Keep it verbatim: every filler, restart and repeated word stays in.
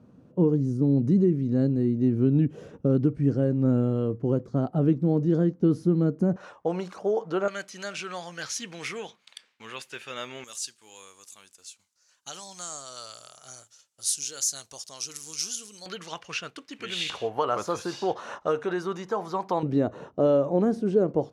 Horizon d'Ille-et-Vilaine et il est venu euh, depuis Rennes euh, pour être avec nous en direct ce matin au micro de la matinale. Je l'en remercie. Bonjour. Bonjour Stéphane Hamon, merci pour euh, votre invitation. Alors on a un, un sujet assez important. Je vais juste vous demander de vous rapprocher un tout petit peu oui, du micro. Voilà, ça c'est pour euh, que les auditeurs vous entendent bien. Euh, on a un sujet important.